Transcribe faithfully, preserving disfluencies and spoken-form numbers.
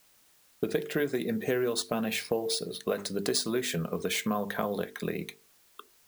The victory of the Imperial Spanish forces led to the dissolution of the Schmalkaldic League.